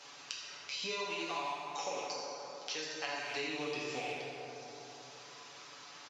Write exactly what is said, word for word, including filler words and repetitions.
Here we are caught just as they were before.